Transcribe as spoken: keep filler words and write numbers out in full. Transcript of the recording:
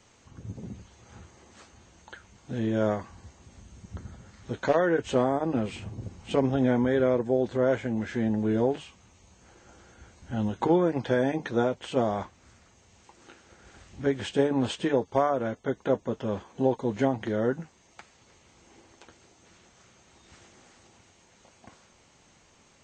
The uh, the card it's on is something I made out of old thrashing machine wheels, and the cooling tank, that's a big stainless steel pot I picked up at the local junkyard.